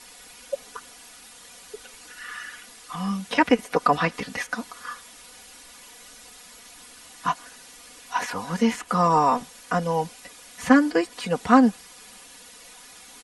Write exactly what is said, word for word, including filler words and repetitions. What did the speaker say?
ああ、キャベツとかも入ってるんですか？あ、あ、そうですか。あの、サンドイッチのパン